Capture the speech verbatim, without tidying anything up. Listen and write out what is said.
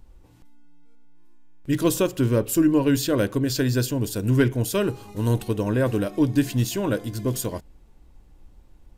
Microsoft veut absolument réussir la commercialisation de sa nouvelle console. On entre dans l'ère de la haute définition, la Xbox sera